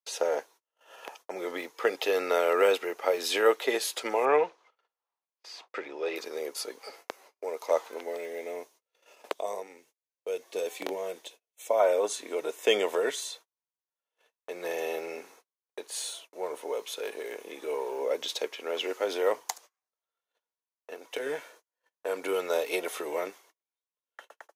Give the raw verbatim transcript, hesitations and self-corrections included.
So I'm going to be printing a Raspberry Pi Zero case tomorrow. It's pretty late. I think it's like one o'clock in the morning right now. Um, but uh, if you want files, you go to Thingiverse, and then it's a wonderful website here. You go, I just typed in Raspberry Pi Zero, enter, and I'm doing the Adafruit one.